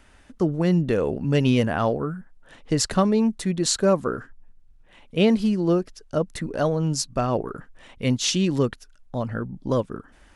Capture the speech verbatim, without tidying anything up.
the window many an hour, his coming to discover. And he looked up to Ellen's bower, and she looked on her lover.